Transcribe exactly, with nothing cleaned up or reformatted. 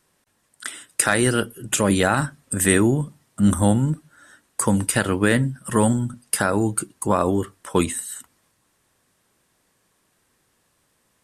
Ceir droea, fyw, ynghlwm, cwm Cerwyn, rwng, cawg, gwawr, pwyth.